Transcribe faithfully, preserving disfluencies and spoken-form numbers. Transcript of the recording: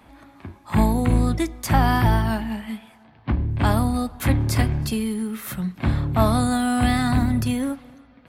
Hold it tight, I will protect you from all around you.